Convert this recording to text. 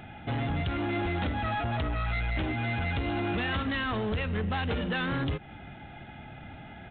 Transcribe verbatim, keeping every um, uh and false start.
Well, now everybody's done